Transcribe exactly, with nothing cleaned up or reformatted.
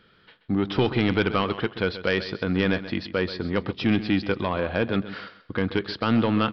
We were talking a bit about the crypto space and the N F T space and the opportunities that lie ahead, and we're going to expand on that